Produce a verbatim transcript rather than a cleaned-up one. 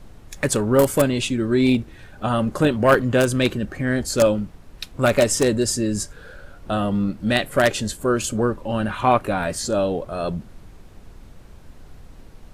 It's a real fun issue to read. Um, Clint Barton does make an appearance, so like I said, this is um, Matt Fraction's first work on Hawkeye. So uh,